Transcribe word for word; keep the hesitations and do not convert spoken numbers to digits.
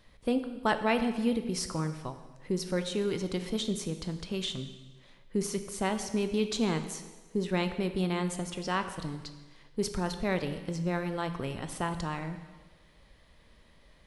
Think, what right have you to be scornful, whose virtue is a deficiency of temptation, whose success may be a chance, whose rank may be an ancestor's accident, whose prosperity is very likely a satire?